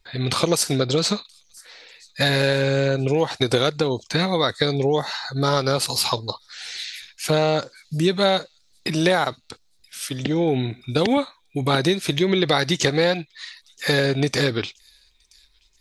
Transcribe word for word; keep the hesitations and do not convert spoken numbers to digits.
بنخلص المدرسة، آه نروح نتغدى وبتاع، وبعد كده نروح مع ناس أصحابنا. فبيبقى اللعب في اليوم دوا، وبعدين في اليوم اللي بعديه كمان آه نتقابل.